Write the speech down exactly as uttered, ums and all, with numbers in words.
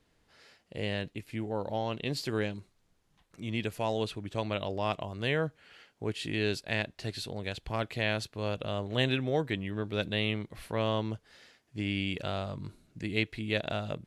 And if you are on Instagram, you need to follow us. We'll be talking about it a lot on there, which is at Texas Oil and Gas Podcast. But um, Landon Morgan, you remember that name from the um, the A P, uh,